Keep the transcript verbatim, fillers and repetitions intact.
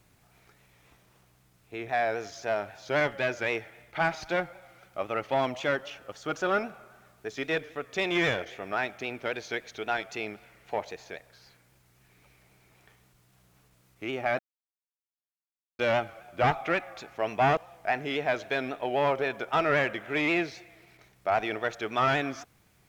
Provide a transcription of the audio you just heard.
He has uh, served as a pastor of the Reformed Church of Switzerland. This he did for ten years, from nineteen thirty-six to nineteen forty-six. He had a doctorate from Basel, and he has been awarded honorary degrees by the University of Mainz